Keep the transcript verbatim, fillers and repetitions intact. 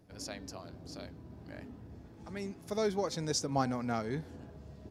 at the same time. So, yeah. I mean, for those watching this that might not know,